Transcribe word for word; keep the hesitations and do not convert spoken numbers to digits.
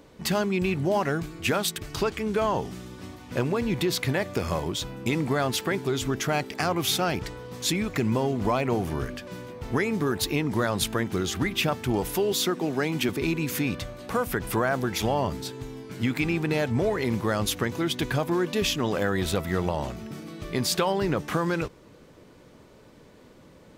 Time you need water, just click and go. And when you disconnect the hose, in-ground sprinklers retract out of sight, so you can mow right over it. Rainbird's in-ground sprinklers reach up to a full circle range of eighty feet, perfect for average lawns. You can even add more in-ground sprinklers to cover additional areas of your lawn. Installing a permanent